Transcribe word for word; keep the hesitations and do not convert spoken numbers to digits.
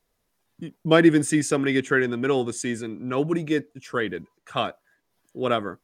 You might even see somebody get traded in the middle of the season. Nobody get traded, cut, whatever.